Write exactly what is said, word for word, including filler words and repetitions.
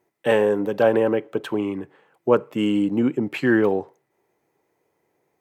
and the dynamic between what the new imperial